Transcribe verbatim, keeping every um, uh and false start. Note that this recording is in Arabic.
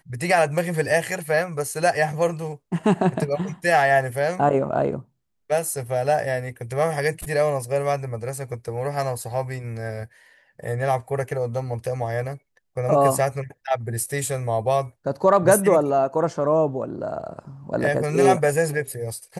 بتيجي على دماغي في الاخر فاهم، بس لا يعني برضو بتبقى ممتعة يعني فاهم. ايوه ايوه. بس فلا يعني كنت بعمل حاجات كتير قوي وانا صغير بعد المدرسة. كنت بروح انا وصحابي ن- نلعب كورة كده قدام منطقة معينة. كنا ممكن اه، ساعات نروح نلعب بلاي ستيشن مع بعض. كانت كرة بس بجد دي ولا كرة شراب ولا ولا آه، كانت كنا بنلعب ايه؟ بازاز بيبسي يا اسطى.